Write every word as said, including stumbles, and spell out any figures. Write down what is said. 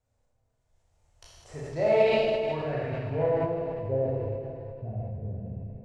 Today, we're going to begin the